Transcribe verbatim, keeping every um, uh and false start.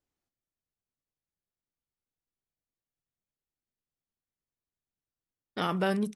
Ah, beh, ogni